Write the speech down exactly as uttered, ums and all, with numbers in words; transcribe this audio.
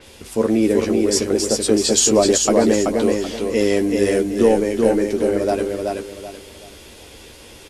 fornire, fornire diciamo, queste prestazioni sessuali a pagamento, pagamento e, e dove, dove doveva dare, doveva dare